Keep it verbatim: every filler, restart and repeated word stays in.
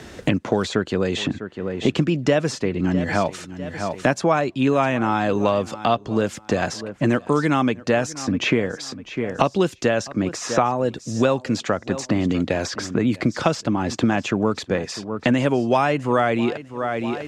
and poor circulation. Poor circulation. It can be devastating on, devastating your, health. on your health. That's why Eli and I love Uplift Desk and their ergonomic desks and chairs. Uplift Desk makes solid, well-constructed standing desks that you can customize to match your workspace. And they have a wide variety